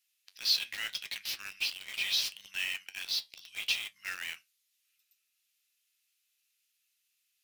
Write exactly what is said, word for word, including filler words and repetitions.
This indirectly confirms Luigi's full name as Luigi Mario.